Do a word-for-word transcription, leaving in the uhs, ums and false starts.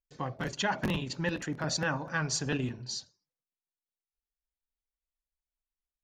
by both Japanese military personnel and civilians.